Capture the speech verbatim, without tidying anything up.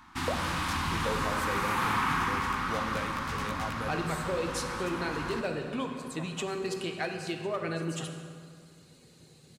Ali McCoy fue una leyenda del club. He dicho antes que Alice llegó a ganar muchos